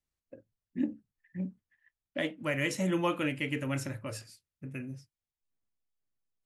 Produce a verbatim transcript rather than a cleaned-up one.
Ay, bueno, ese es el humor con el que hay que tomarse las cosas, ¿entendés?